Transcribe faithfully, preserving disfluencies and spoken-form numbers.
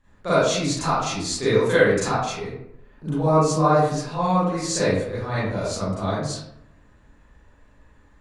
But she's touchy still, very touchy, and one's life is hardly safe behind her sometimes.